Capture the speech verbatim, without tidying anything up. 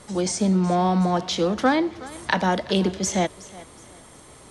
we're seeing more and more children, about eighty percent